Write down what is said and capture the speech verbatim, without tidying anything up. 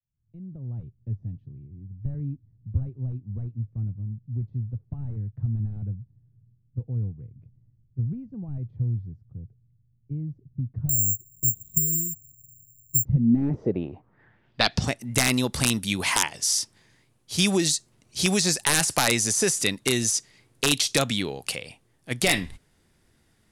in the light, essentially. It's very bright light right in front of him, which is the fire coming out of the oil rig. The reason why I chose this clip is because it shows the tenacity that Pla- Daniel Plainview has. He was he was just asked by his assistant, is H W okay? Again,